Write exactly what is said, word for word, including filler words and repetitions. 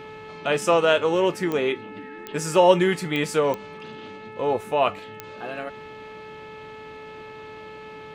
I saw that a little too late. This is all new to me, so... Oh, fuck. I don't know.